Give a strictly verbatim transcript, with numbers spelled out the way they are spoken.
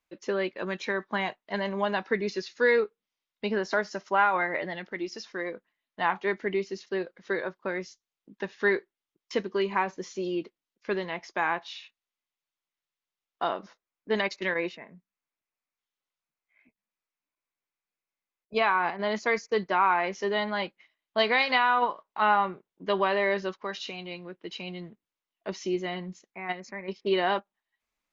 to like a mature plant, and then one that produces fruit because it starts to flower and then it produces fruit. And after it produces fruit, fruit, of course, the fruit typically has the seed for the next batch of the next generation. Yeah, and then it starts to die. So then like like right now, um, the weather is of course changing with the changing of seasons and it's starting to heat up.